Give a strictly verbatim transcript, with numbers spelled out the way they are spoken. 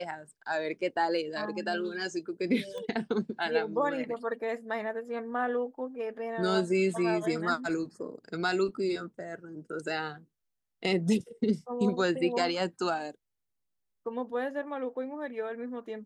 a ver qué tal es, a ver qué tal una así coquetear a la mujer. Es bonito porque imagínate si es maluco, qué pena. No, sí, sí, sí, es maluco, es maluco y bien perro, entonces, o sea, este, y pues sí, ¿qué harías tú? A ver. ¿Cómo puede ser maluco y mujeriego al mismo tiempo?